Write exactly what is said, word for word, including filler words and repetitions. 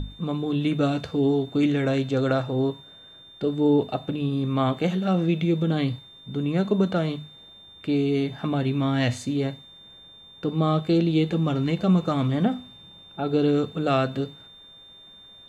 मामूली बात हो, कोई लड़ाई झगड़ा हो, तो वो अपनी माँ के खिलाफ वीडियो बनाएं, दुनिया को बताएं कि हमारी माँ ऐसी है। तो माँ के लिए तो मरने का मकाम है ना। अगर औलाद